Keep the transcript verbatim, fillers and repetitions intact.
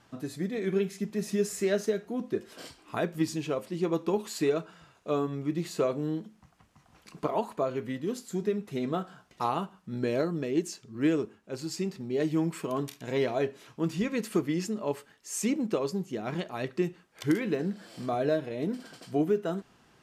Das Video übrigens gibt es hier sehr, sehr gute, halbwissenschaftlich, aber doch sehr, ähm, würde ich sagen, brauchbare Videos zu dem Thema Are Mermaids Real? Also sind Meerjungfrauen real? Und hier wird verwiesen auf siebentausend Jahre alte Höhlenmalereien, wo wir dann